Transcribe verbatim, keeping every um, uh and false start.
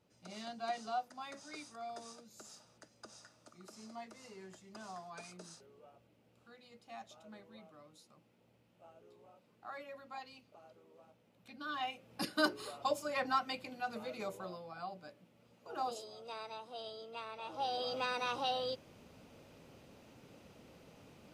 And I love my rebros. If you've seen my videos, you know I'm pretty attached to my rebros. So. Alright everybody, good night. Hopefully I'm not making another video for a little while, but who knows. Hey, nana, hey, nana, hey, nana, hey.